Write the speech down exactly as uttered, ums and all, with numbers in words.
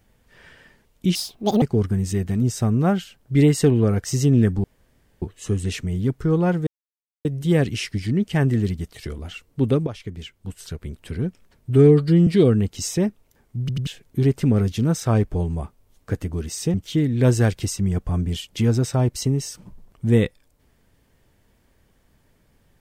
İş ve emek organize eden insanlar bireysel olarak sizinle bu, bu sözleşmeyi yapıyorlar ve diğer iş gücünü kendileri getiriyorlar. Bu da başka bir bootstrapping türü. Dördüncü örnek ise bir üretim aracına sahip olma kategorisi. Ki lazer kesimi yapan bir cihaza sahipsiniz ve